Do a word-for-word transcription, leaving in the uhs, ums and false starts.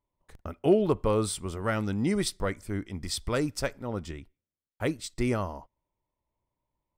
And all the buzz was around the newest breakthrough in display technology, H D R.